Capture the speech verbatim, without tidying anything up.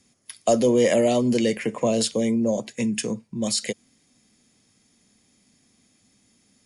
Other way around the lake requires going north into Muskegon.